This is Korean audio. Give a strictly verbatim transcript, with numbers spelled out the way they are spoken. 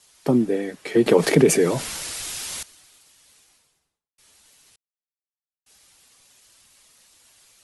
던데 계획이 어떻게 되세요?